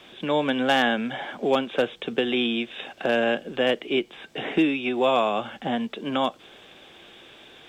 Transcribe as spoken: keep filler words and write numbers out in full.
Norman Lamb wants us to believe uh, that it's who you are and not